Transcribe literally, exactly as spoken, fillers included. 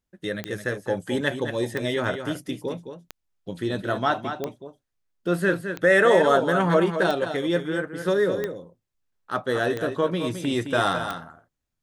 tiene que ser con fines, como dicen ellos, artísticos, con fines dramáticos. Entonces, pero al menos ahorita, lo que vi el primer episodio, apegadito al cómic, y sí está...